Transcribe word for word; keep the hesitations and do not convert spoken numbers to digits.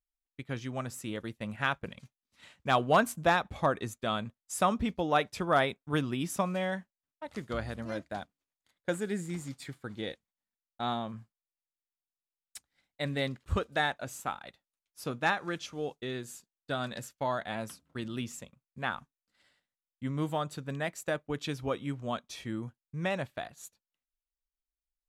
because you want to see everything happening. Now, once that part is done, some people like to write release on there. I could go ahead and write that because it is easy to forget. Um, and then put that aside. So that ritual is done as far as releasing. Now, you move on to the next step, which is what you want to manifest.